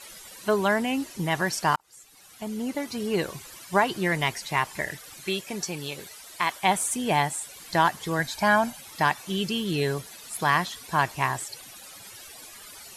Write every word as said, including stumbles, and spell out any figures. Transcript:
The learning never stops, and neither do you. Write your next chapter. Be continued at scs.georgetown.edu slash podcast.